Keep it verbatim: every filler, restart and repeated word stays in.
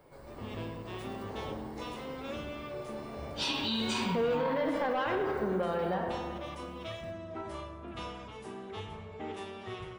Peynirleri sever misin böyle?